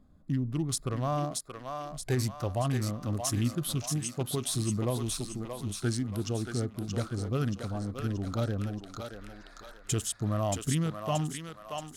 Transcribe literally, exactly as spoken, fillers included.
И от друга страна, тези тавани на, на цените, всъщност това, което се забелязва в тези държави, където бяха заведени тавани, например Унгария, много така. Често споменавам пример, там